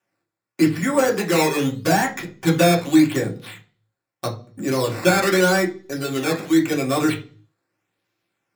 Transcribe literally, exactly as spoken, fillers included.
if you had to go in back-to-back weekends, uh, you know, a Saturday night and then the next weekend another